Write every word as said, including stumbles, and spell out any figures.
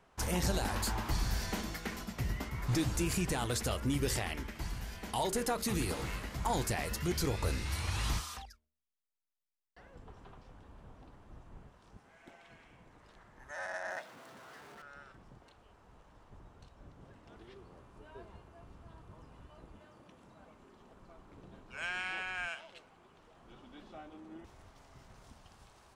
En geluid. De digitale stad Nieuwegein. Altijd actueel. Altijd betrokken. Dus dit zijn er nu.